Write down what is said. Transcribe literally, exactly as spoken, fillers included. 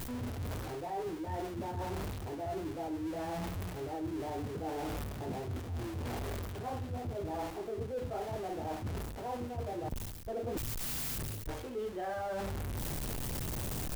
Siliga.